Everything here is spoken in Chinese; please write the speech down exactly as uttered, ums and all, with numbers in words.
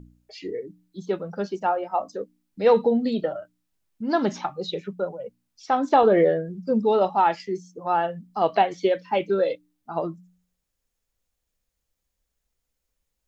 是一些文科学校也好，就没有公立的那么强的学术氛围。商校的人更多的话是喜欢呃办一些派对，然后